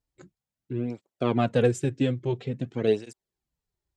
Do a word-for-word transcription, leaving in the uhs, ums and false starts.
Mm, para matar este tiempo, ¿qué te parece?